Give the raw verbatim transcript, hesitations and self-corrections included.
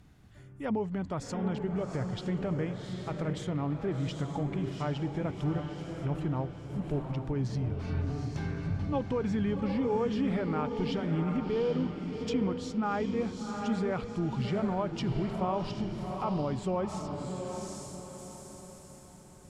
E a movimentação nas bibliotecas. Tem também a tradicional entrevista com quem faz literatura e, ao final, um pouco de poesia. No Autores e Livros de hoje, Renato Janine Ribeiro, Timothy Snyder, José Arthur Gianotti, Rui Fausto, Amós Oz,